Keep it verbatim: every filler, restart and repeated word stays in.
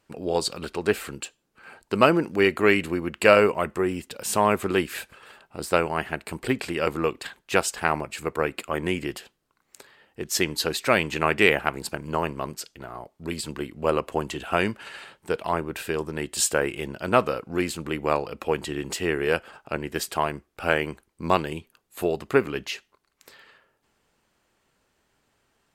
was a little different. The moment we agreed we would go, I breathed a sigh of relief, as though I had completely overlooked just how much of a break I needed. It seemed so strange an idea, having spent nine months in our reasonably well-appointed home, that I would feel the need to stay in another reasonably well-appointed interior, only this time paying money for the privilege.